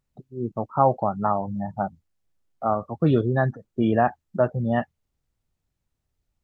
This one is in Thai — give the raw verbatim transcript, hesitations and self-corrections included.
ที่เขาเข้าก่อนเราเนี่ยครับเออเขาก็อยู่ที่นั่นเจ็ดปีแล้วแล้วทีเนี้ย